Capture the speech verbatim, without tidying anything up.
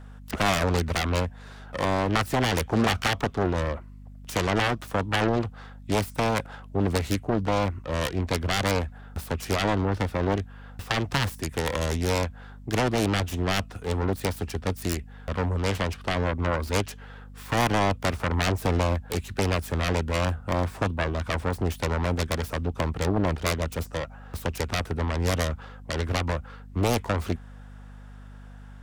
a unei drame uh, naționale. Cum la capătul uh, celălalt, fotbalul este un vehicul de uh, integrare socială în multe feluri fantastic. Uh, e greu de imaginat evoluția societății românești la începutul anilor nouăzeci fără performanțele echipei naționale de uh, fotbal. Dacă au fost niște momente care să aducă împreună întreaga această societate de manieră mai degrabă neconflictuală,